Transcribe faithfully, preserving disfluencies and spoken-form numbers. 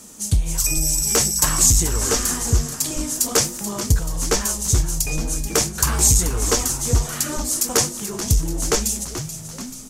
I sit on it. Give a fuck about you. I sit on it. Your house, fuck your jewelry.